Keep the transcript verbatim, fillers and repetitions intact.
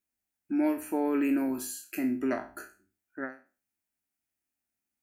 morpholinos can block, right?